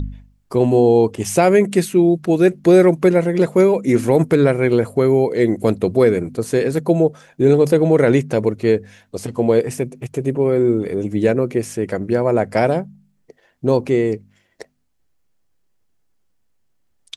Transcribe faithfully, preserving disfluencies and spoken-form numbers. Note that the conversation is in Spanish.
como que saben que su poder puede romper las reglas de juego y rompen las reglas de juego en cuanto pueden. Entonces, eso es como, yo lo encontré como realista, porque, no sé, como ese, este tipo del, el villano que se cambiaba la cara, no, que